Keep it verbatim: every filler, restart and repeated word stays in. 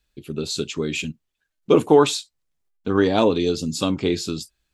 for this situation. But of course, the reality is in some cases,